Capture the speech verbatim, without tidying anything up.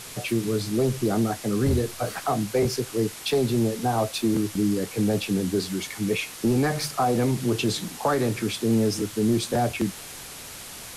statute was lengthy. I'm not going to read it, but I'm basically changing it now to the uh, Convention and Visitors Commission. The next item, which is quite interesting, is that the new statute